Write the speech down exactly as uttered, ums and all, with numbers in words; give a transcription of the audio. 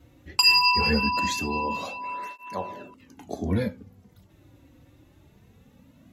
やいや、びっくりしたわ。あ、これ。